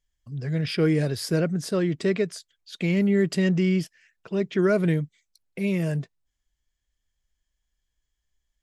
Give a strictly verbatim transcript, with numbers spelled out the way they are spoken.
They're going to show you how to set up and sell your tickets, scan your attendees, collect your revenue, and